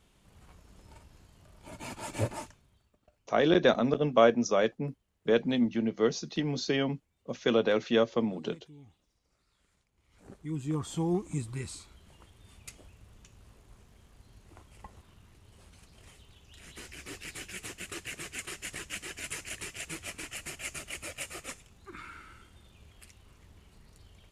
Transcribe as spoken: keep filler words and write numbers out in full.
Teile der anderen beiden Seiten werden im University Museum of Philadelphia vermutet. Use your soul is this.